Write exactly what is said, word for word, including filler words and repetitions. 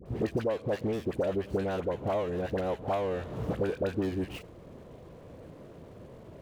It's about technique, it's obviously not about power. You're not going to outpower a dude who's